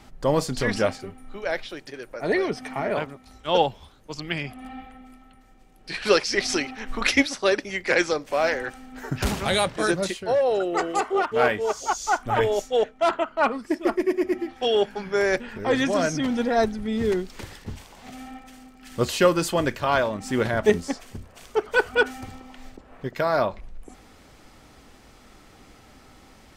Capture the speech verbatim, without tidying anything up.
Don't listen to him, Justin. Who, who actually did it, by the I way? think it was Kyle. No, it wasn't me. Dude, like, seriously, who keeps lighting you guys on fire? I got burnt. Sure. Oh! Nice. Nice. Oh, oh man. There's I just one. assumed it had to be you. Let's show this one to Kyle and see what happens. Here, Kyle.